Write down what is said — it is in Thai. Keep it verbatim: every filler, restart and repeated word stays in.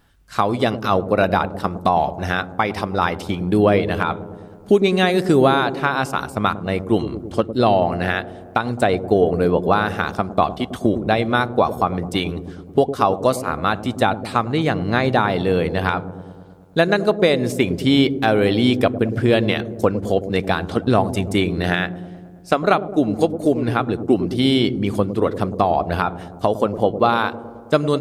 เขายังเอากระดาษคำตอบนะฮะไปทำลายทิ้งด้วยนะครับพูดง่ายๆก็คือว่าถ้าอาสาสมัครในกลุ่มทดลองนะฮะตั้งใจโกงโดยบอกว่าหาคำตอบที่ถูกได้มากกว่าความเป็นจริงพวกเขาก็สามารถที่จะทำได้อย่างง่ายดายเลยนะครับและนั่นก็เป็นสิ่งที่แอเรลลี่กับเพื่อนๆเนี่ยค้นพบในการทดลองจริงๆนะฮะสำหรับกลุ่มควบคุมนะครับหรือกลุ่มที่มีคนตรวจคำตอบนะครับเขาค้นพบว่าจำนวน